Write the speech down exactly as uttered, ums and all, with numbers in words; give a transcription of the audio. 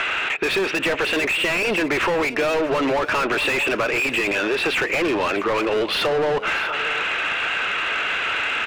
This is the Jefferson Exchange, and before we go, one more conversation about aging, and this is for anyone growing old solo